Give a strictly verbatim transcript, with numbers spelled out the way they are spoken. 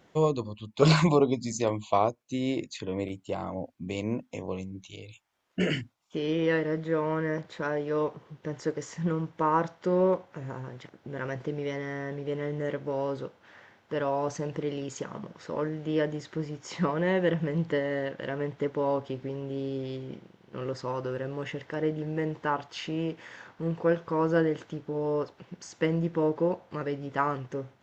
Oh, dopo tutto il lavoro che ci siamo fatti, ce lo meritiamo ben e volentieri. Sì, hai ragione, cioè io penso che se non parto, eh, cioè, veramente mi viene, mi viene il nervoso, però sempre lì siamo, soldi a disposizione veramente, veramente pochi, quindi non lo so, dovremmo cercare di inventarci un qualcosa del tipo spendi poco ma vedi tanto.